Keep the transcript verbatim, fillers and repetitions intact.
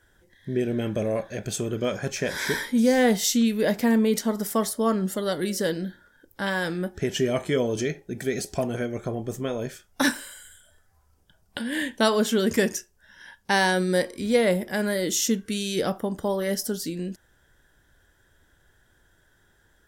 You may remember our episode about Hatshepsut. Yeah, she. I kind of made her the first one for that reason. Um, Patriarchaeology, the greatest pun I've ever come up with in my life. That was really good. Um, yeah, and it should be up on Polyester Zine.